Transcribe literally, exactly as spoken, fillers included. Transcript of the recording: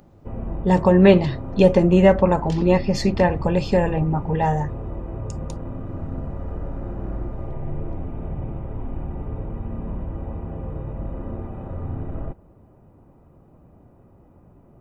La Colmena y atendida por la comunidad jesuita del Colegio de la Inmaculada.